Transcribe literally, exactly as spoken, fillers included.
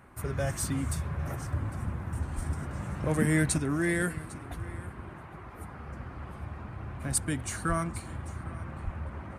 for the back seat. Over here to the rear, nice big trunk.